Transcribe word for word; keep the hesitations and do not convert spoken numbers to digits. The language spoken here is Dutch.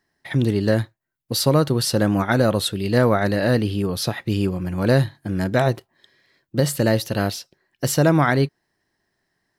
الحمد لله والصلاة والسلام على Rasulillah wa ala alihi wa sahbihi wa man walah, amma ba'd. Beste luisteraars, assalamu alaikum